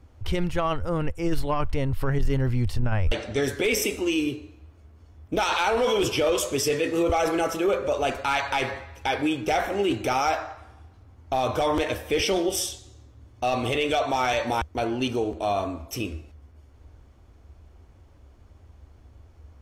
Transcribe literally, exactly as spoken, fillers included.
Kim Jong-un is locked in for his interview tonight. Like, there's basically, no, I don't know if it was Joe specifically who advised me not to do it, but like I, I, I we definitely got uh, government officials um, hitting up my my my legal um, team.